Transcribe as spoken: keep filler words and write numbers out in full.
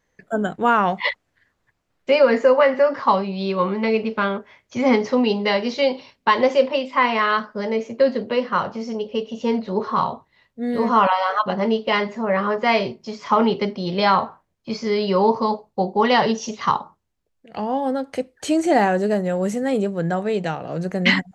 真的，哇哦，所以我说万州烤鱼，我们那个地方其实很出名的，就是把那些配菜呀、和那些都准备好，就是你可以提前煮好，煮嗯好了，然后把它沥干之后，然后再就是炒你的底料，就是油和火锅料一起炒。哦，那可听起来我就感觉我现在已经闻到味道了，我就感觉还